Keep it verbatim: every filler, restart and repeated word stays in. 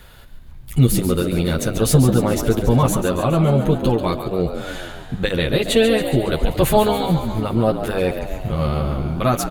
Nu sâmbătă dimineața, într-o sâmbătă mai spre după masă de vară, mi-am umplut tolba cu bere rece, cu reportofonul, l-am luat de uh, braț